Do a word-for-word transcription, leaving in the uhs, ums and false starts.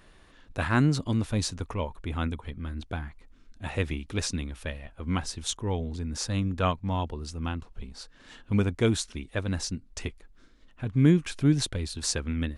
The hands on the face of the clock behind the great man's back, a heavy, glistening affair of massive scrolls in the same dark marble as the mantelpiece, and with a ghostly, evanescent tick, had moved through the space of seven minutes.